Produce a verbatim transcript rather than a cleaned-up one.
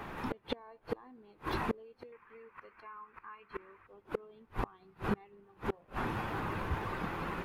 The dry climate later proved the town ideal for growing fine merino wool.